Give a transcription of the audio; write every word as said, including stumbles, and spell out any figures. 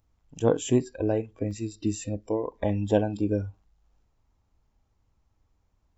George Street, Alliance Francaise de Singapour, and Jalan Tiga.